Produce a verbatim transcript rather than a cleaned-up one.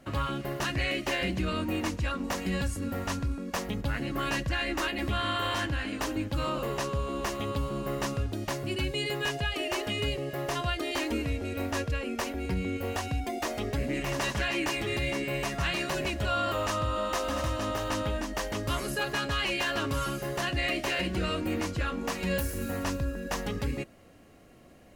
Ane jongi ni chamu Yesu. Mani mani tai mani mana unicorn. Iri miri mata iri miri. Awanyo yengiri miri mata iri miri. Iri miri mata iri miri. My unicorn. Mamusaka na iyalama. Ane jongi ni chamu Yesu.